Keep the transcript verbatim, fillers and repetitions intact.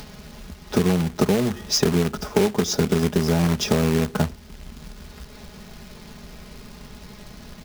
Трум-трум, селект фокусы, разрезаем человека.